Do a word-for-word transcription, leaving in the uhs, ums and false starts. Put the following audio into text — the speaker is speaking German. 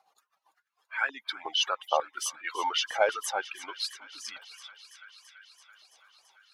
Heiligtum und Stadt waren bis in die römische Kaiserzeit genutzt und besiedelt.